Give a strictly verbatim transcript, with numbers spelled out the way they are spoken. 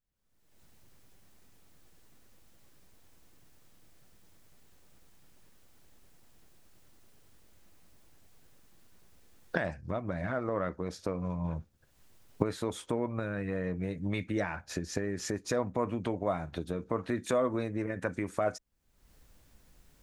Eh, vabbè, allora questo, questo stone eh, mi, mi piace, se, se c'è un po' tutto quanto, cioè il porticciolo quindi diventa più facile.